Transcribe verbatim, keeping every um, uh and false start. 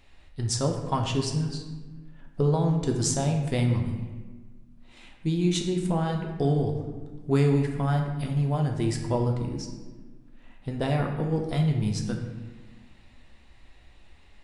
and self-consciousness belong to the same family. We usually find all where we find any one of these qualities, and they are all enemies of